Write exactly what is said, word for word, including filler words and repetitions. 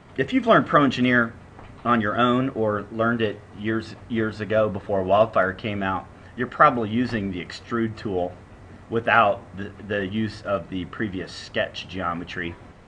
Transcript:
If you've learned ProEngineer on your own or learned it years years ago before Wildfire came out, you're probably using the extrude tool without the, the use of the previous sketch geometry.